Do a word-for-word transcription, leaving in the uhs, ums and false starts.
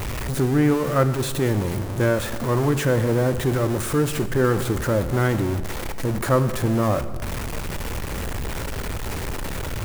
The real understanding that on which I had acted on the first appearance of track ninety had come to naught.